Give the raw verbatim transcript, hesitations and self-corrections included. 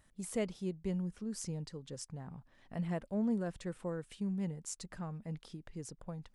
He said he had been with Lucy until just now, and had only left her for a few minutes to come and keep his appointment.